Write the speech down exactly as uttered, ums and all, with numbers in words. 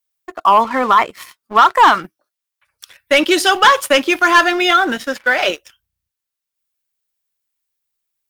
all her life. Welcome. Thank you so much. Thank you for having me on. This is great.